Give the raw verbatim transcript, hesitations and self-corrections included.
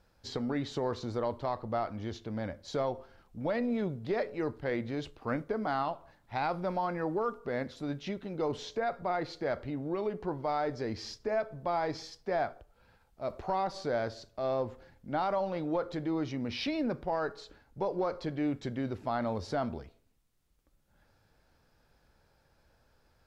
Some resources that I'll talk about in just a minute. So when you get your pages, print them out, have them on your workbench so that you can go step by step. He really provides a step-by-step uh, process of not only what to do as you machine the parts, but what to do to do the final assembly.